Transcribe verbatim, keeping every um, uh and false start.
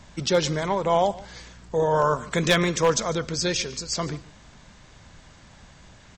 be judgmental at all or condemning towards other positions that some people